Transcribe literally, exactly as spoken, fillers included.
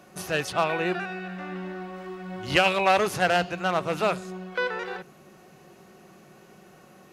Sizi çağlayıp yağları sərhəddindən atacaq.